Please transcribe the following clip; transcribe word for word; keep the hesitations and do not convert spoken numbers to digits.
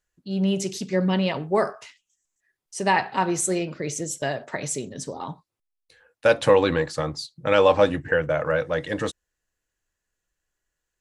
you need to keep your money at work. So that obviously increases the pricing as well. That totally makes sense. And I love how you paired that, right? Like interest